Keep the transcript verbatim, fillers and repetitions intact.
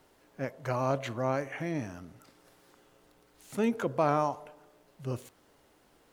at God's right hand. Think about the